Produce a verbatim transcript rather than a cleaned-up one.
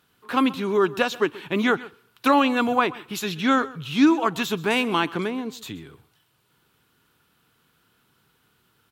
coming to you who are desperate, and you're throwing them away. He says, you're, you are disobeying my commands to you.